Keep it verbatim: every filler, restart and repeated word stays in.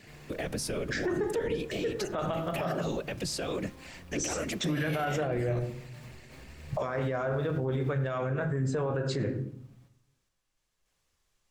Episode one thirty-eight, the Nagano episode. Nagano Japan. मुझे नाज़ा आ गया भाई यार, मुझे भोली पंजाब है ना दिल से बहुत अच्छी लगी।